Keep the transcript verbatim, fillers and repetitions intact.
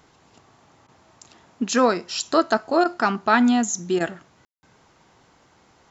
джой что такое компания сбер